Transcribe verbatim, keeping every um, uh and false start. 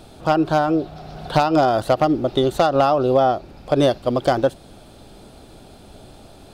ผ่านทางทางสหพันธ์บัณฑิตศาสตร์ลาวหรือว่าแผนกกรรมการ